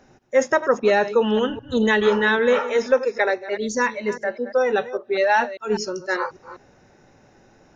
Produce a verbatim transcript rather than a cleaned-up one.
Esta propiedad común, inalienable, es lo que caracteriza el estatuto de la propiedad horizontal.